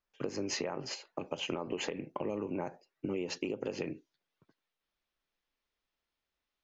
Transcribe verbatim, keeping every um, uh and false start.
Presencials, el personal docent o l'alumnat no hi estiga present.